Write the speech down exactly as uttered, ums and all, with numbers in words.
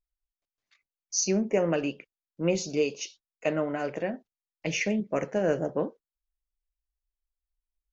Si un té el melic més lleig que no un altre, això importa de debò?